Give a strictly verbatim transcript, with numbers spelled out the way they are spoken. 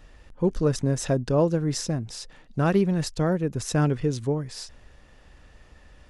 Hopelessness had dulled every sense, not even a start at the sound of his voice.